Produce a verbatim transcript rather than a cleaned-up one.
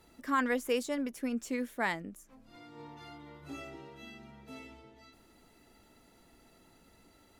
Conversation between two friends.